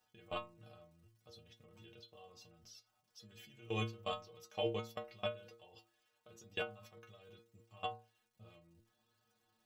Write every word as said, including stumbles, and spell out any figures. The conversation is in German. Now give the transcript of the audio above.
Wir waren, ähm, also nicht nur wir, das war, sondern ziemlich viele Leute waren so als Cowboys verkleidet, auch als Indianer verkleidet, ein paar. Ähm,